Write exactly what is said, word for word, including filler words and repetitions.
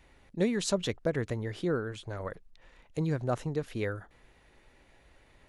Know your subject better than your hearers know it, and you have nothing to fear.